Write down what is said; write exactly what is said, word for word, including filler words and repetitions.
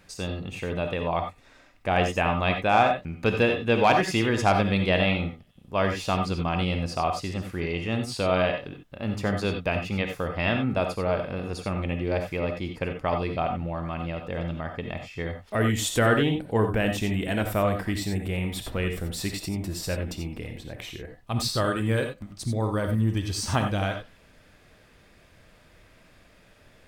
and ensure that they lock guys down like that. But the, the wide receivers haven't been getting large sums of money in this offseason, free agents. So I, in terms of benching it for him, that's what I that's what I'm going to do. I feel like he could have probably gotten more money out there in the market next year. Are you starting or benching the N F L increasing the games played from sixteen to seventeen games next year? I'm starting it. It's more revenue. They just signed that